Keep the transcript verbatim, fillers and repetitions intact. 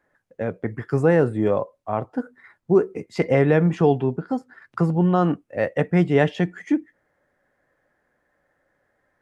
e, bir kıza yazıyor artık. Bu e, şey evlenmiş olduğu bir kız. Kız bundan e, epeyce yaşça küçük.